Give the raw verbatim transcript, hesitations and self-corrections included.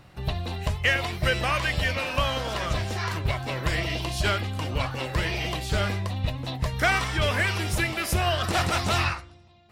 Everybody get along. Cooperation, cooperation. Clap your hands and sing the song.